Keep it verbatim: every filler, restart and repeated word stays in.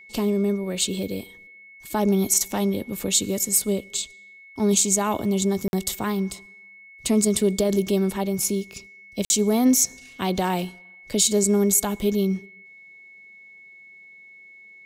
Can't even remember where she hid it. Five minutes to find it before she gets a switch. Only she's out and there's nothing left to find. Turns into a deadly game of hide and seek. If she wins, I die, because she doesn't know when to stop hitting.